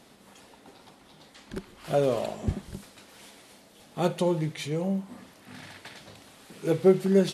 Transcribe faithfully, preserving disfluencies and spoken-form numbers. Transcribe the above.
Alors, introduction. La population